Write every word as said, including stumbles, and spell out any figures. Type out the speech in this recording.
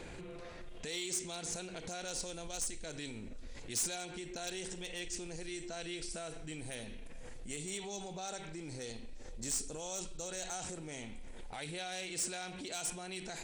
तेईस मार्च सन अठारह सौ नवासी का दिन इस्लाम की तारीख में एक सुनहरी तारीख सा दिन है। यही वो मुबारक दिन है जिस रोज़ दौरे आखिर में अहियाए इस्लाम की आसमानी